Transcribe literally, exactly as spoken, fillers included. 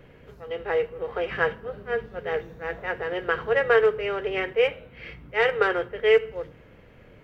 برای گروه‌های حساس هست و در صورت عدم مهار منابع آلاینده در مناطق پر